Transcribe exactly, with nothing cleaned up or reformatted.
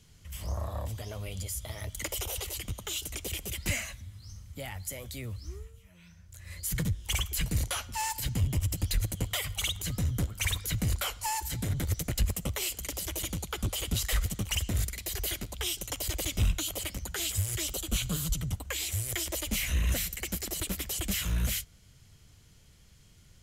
I'm gonna wedges and yeah, thank you.